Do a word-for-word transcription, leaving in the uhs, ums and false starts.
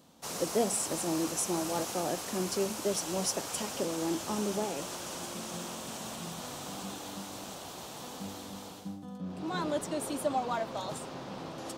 But this is only the small waterfall I've come to. There's a more spectacular one on the way. Come on, let's go see some more waterfalls.